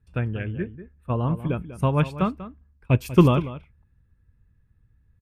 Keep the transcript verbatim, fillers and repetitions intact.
geldi falan filan. Savaştan kaçtılar.